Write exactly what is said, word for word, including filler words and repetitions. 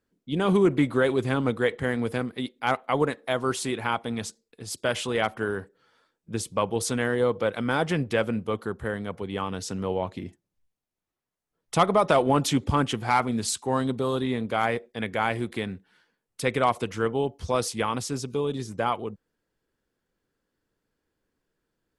You know who would be great with him, a great pairing with him? I, I wouldn't ever see it happening, especially after this bubble scenario, but imagine Devin Booker pairing up with Giannis in Milwaukee. Talk about that one two punch of having the scoring ability and guy and a guy who can take it off the dribble plus Giannis's abilities. That would